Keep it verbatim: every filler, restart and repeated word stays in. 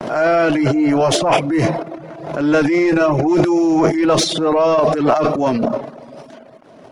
آله وصحبه الذين هدوا إلى الصراط الأقوم.